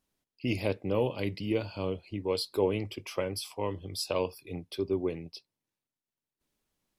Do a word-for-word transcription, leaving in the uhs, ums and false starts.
He had no idea how he was going to transform himself into the wind.